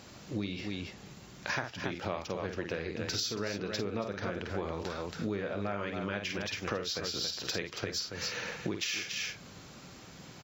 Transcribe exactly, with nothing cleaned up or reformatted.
we we have to be part of every day, and to surrender to another kind of world, we're allowing imaginative processes to take place, which